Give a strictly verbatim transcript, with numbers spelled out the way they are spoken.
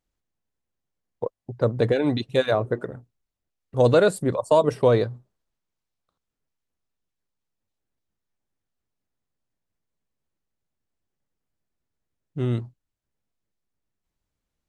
طب ده كان بيكالي على فكرة. هو داريوس بيبقى صعب شوية. امم.